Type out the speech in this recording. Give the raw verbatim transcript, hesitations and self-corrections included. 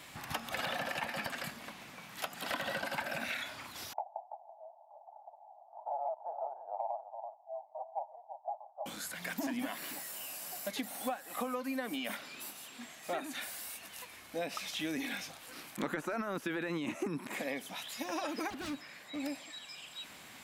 Sta cazzo di macchina. Ma ci, guarda, con l'odina mia. Guarda. Adesso ci io dire. Ma quest'anno non si vede niente. Eh, infatti.